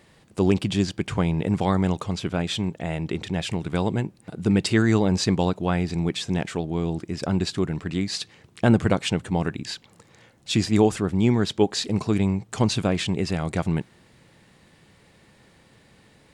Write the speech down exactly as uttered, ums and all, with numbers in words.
the linkages between environmental conservation and international development, the material and symbolic ways in which the natural world is understood and produced, and the production of commodities. She's the author of numerous books, including Conservation is Our Government.